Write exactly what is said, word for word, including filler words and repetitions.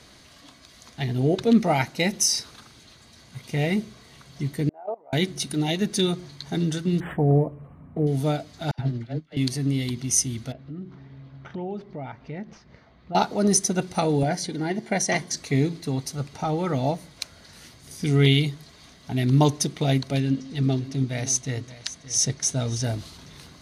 I'm going to open brackets. Okay, you can now write, you can either do one hundred four over one hundred by using the A B C button, close bracket. That one is to the power, so you can either press x cubed or to the power of three, and then multiplied by the amount invested, six thousand.